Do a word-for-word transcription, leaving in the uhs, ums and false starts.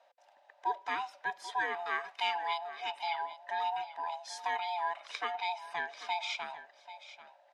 Bwdhaeth Botswana gewyn heddiw glenedwy storïwr llangeitho lleisiau.